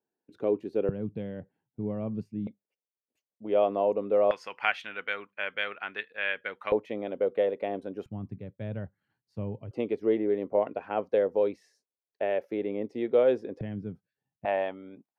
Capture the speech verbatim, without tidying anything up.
There's coaches that are out there who are obviously, we all know them, they're also passionate about about and uh, about coaching and about Gaelic games and just want to get better. So I think it's really, really important to have their voice uh, feeding into you guys in terms of um